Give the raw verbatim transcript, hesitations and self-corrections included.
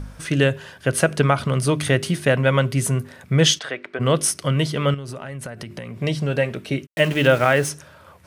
viele Rezepte machen und so kreativ werden, wenn man diesen Mischtrick benutzt und nicht immer nur so einseitig denkt. Nicht nur denkt, okay, entweder Reis